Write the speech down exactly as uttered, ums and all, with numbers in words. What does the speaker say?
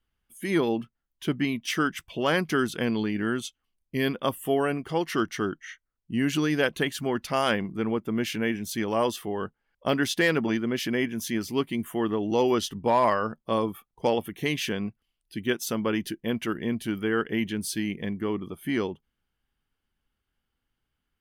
field to be church planters and leaders in a foreign culture church. Usually that takes more time than what the mission agency allows for. Understandably, the mission agency is looking for the lowest bar of qualification to get somebody to enter into their agency and go to the field.